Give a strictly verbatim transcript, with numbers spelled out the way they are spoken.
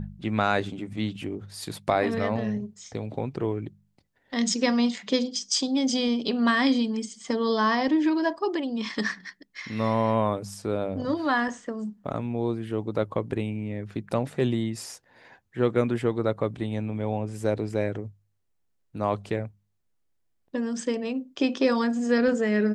de imagem, de vídeo, se os É pais não verdade. têm um controle. Antigamente, o que a gente tinha de imagem nesse celular era o jogo da cobrinha, Nossa, no máximo. famoso jogo da cobrinha. Eu fui tão feliz jogando o jogo da cobrinha no meu onze zero zero Nokia. Eu não sei nem o que que é onze zero zero.